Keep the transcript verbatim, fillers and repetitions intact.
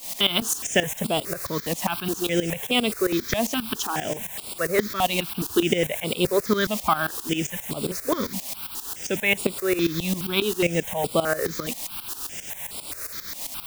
This, says Tibet-Mccool, this happens nearly mechanically just as the child, when his body is completed and able to live apart, leaves its mother's womb. So basically, you raising a tulpa is like